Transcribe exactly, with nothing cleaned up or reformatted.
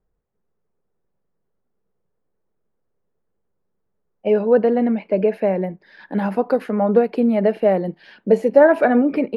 أيوه، هو ده اللي أنا محتاجاه فعلًا، أنا هافكّر في موضوع كينيا ده فعلًا، بس تعرف أنا ممكن